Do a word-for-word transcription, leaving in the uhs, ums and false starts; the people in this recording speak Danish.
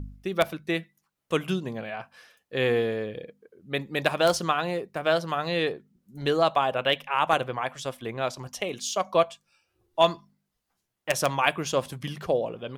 Det er i hvert fald det, forlydningerne er. Øh, men, men der har været så mange, der har været så mange medarbejdere, der ikke arbejder ved Microsoft længere, som har talt så godt om altså Microsoft vilkår, eller hvad man